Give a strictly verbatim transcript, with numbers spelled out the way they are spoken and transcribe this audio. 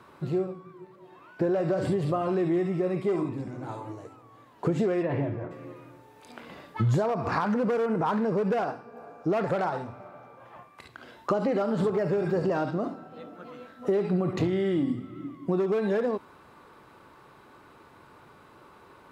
थियो त्यसलाई दस बीस बाणले भेदिकन के हुन्थ्यो र रावणलाई खुसी भइराखेको छ जब भाग्नु पर्यो भने भाग्न खोज्दा लडखडा आयो कति धनुष बोकेको थियो त्यसले हातमा एक मुट्ठी उँधो गयो नि छैन